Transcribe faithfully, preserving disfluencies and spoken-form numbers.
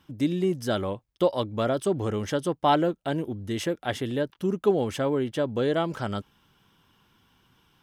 दिल्लींत जालो, तो अकबराचो भरवंशाचो पालक आनी उपदेशक आशिल्ल्या तुर्क वंशावळीच्या बैराम खानाचो पुत.